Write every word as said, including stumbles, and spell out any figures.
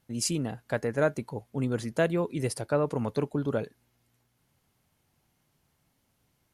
Medicina, catedrático universitario y destacado promotor cultural.